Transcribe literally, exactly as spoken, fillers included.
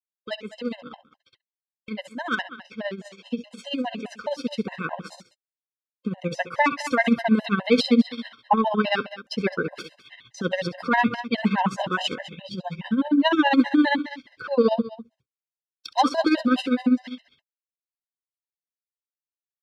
like a commitment. It's not commitment, it seems like it's close to commitment. There's a crack starting from the foundation all the way up to the roof. So there's a crack in the house of mushrooms. Cool. Also, mushrooms.